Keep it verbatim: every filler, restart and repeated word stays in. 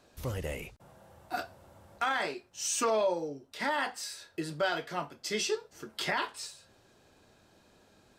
Friday. Uh, Alright, so Cats is about a competition for cats?